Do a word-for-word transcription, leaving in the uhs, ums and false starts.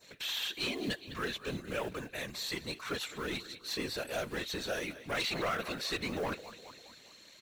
in Brisbane, Melbourne and Sydney. Chris Reed says, uh, Reed says a racing ride against Sydney morning.